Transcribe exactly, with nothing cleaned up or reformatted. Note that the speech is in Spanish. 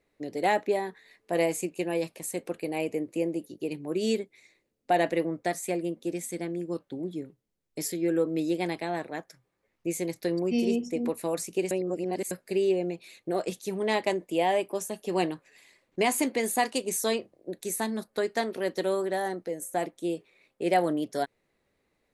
quimioterapia, para decir que no hayas que hacer porque nadie te entiende y que quieres morir, para preguntar si alguien quiere ser amigo tuyo. Eso yo lo, me llegan a cada rato. Dicen, estoy muy Sí, triste, sí. por favor, si quieres amigo, escríbeme. No, es que es una cantidad de cosas que, bueno, me hacen pensar que, que soy, quizás no estoy tan retrógrada en pensar que era bonito